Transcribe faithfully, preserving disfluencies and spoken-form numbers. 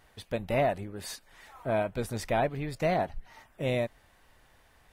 He's been dad. He was a business guy, but he was dad. And